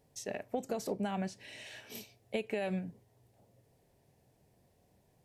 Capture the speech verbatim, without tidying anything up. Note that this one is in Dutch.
podcastopnames. Ik... Um,